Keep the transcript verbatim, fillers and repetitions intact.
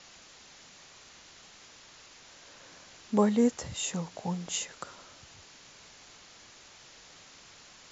балет щелкунчик